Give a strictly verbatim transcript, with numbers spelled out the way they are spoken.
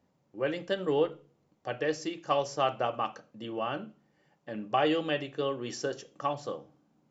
Wellington Road, Pardesi Khalsa Dharmak Diwan and Biomedical Research Council